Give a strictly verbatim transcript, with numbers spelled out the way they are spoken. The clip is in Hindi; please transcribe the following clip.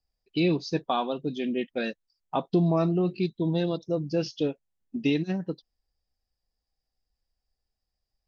कि उससे पावर को जनरेट करे। अब तुम मान लो कि तुम्हें मतलब जस्ट देना है तो